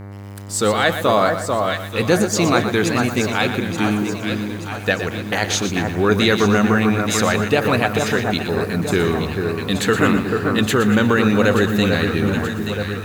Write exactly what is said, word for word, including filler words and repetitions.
So I thought, it doesn't seem like there's anything I could do that would actually be worthy of remembering, so I definitely have to trick people into, into, into remembering whatever thing I do.